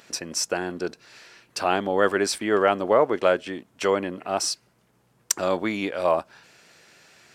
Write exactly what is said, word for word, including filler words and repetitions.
in Standard Time or wherever it is for you around the world. We're glad you're joining us. Uh, we are